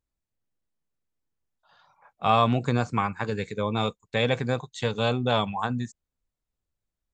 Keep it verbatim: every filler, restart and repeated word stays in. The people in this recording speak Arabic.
اه، ممكن اسمع عن حاجه زي كده. وانا كنت قايل لك ان انا كنت شغال مهندس